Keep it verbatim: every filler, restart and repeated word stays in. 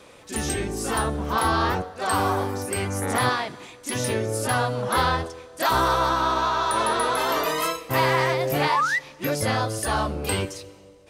To shoot some hot dogs, it's time to shoot some hot dogs and catch yourself some meat.